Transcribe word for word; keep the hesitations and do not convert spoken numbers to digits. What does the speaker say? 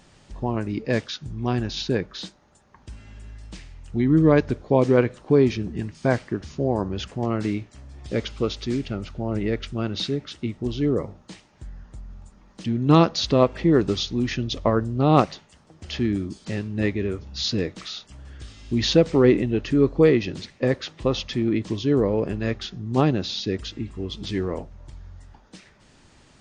quantity x minus six. We rewrite the quadratic equation in factored form as quantity x plus two times quantity x minus six equals zero. Do not stop here. The solutions are not two and negative six. We separate into two equations, x plus two equals zero and x minus six equals zero.